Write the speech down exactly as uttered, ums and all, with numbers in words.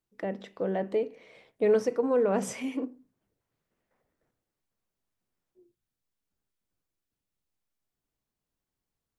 Car chocolate. Yo no sé cómo lo hacen.